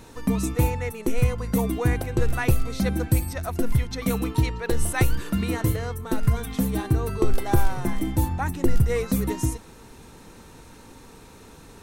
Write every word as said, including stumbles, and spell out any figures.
We gon' stand hand in hand, we gon' work in the light. We shape the picture of the future, yo, we keep it in sight. Me, I love my country, I no good lie. Back in the days with the